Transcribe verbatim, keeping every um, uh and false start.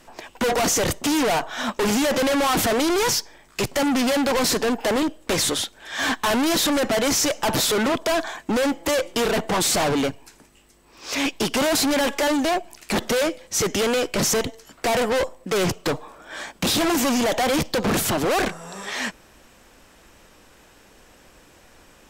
poco asertiva. Hoy día tenemos a familias que están viviendo con setenta mil pesos. A mí eso me parece absolutamente irresponsable. Y creo, señor alcalde, que usted se tiene que hacer cargo de esto. Dejemos de dilatar esto, por favor.